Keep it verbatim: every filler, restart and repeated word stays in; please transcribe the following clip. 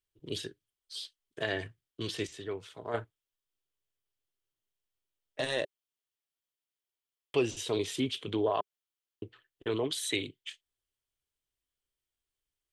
Não sei. É, não sei se você já ouviu falar. É, posição em si, tipo, do álbum, eu não sei.